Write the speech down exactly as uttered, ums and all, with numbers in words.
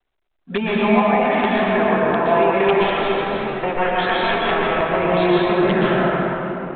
Being